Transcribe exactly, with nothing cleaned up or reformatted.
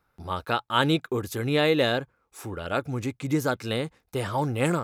म्हाका आनीक अडचणी आयल्यार फुडाराक म्हजें कितें जातलें तें हांव नेणां.